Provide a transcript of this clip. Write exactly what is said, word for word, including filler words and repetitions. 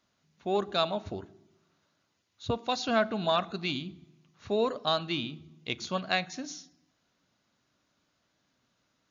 four comma four. So first we have to mark the four on the x one axis.